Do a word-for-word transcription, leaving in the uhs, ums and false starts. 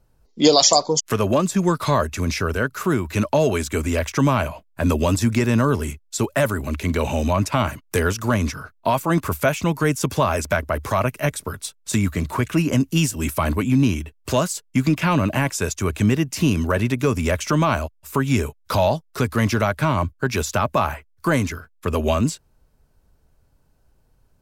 El așa cum... For the ones who work hard to ensure their crew can always go the extra mile, and the ones who get in early so everyone can go home on time, there's Grainger, offering professional-grade supplies backed by product experts so you can quickly and easily find what you need. Plus, you can count on access to a committed team ready to go the extra mile for you. Call, click Grainger dot com, or just stop by. Grainger, for the ones